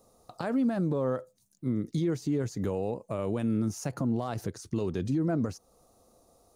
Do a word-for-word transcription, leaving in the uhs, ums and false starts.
I remember um, years, years ago, uh, when Second Life exploded. Do you remember?